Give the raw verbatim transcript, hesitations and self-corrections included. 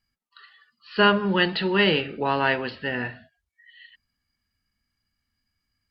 Some went away while I was there.